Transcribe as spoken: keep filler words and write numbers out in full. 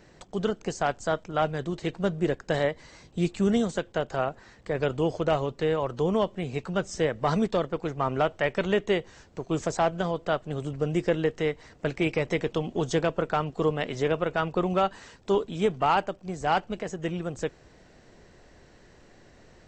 कुदरत के साथ साथ लामहदूद हिकमत भी रखता है। ये क्यों नहीं हो सकता था कि अगर दो खुदा होते और दोनों अपनी हिकमत से बाहमी तौर पे कुछ मामला तय कर लेते तो कोई फसाद ना होता, अपनी हुदूदबंदी कर लेते, बल्कि ये कहते कि तुम उस जगह पर काम करो, मैं इस जगह पर काम करूंगा। तो ये बात अपनी जात में कैसे दलील बन सकती?